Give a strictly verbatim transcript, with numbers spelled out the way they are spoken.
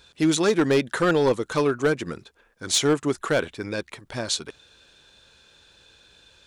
He was later made colonel of a colored regiment and served with credit in that capacity.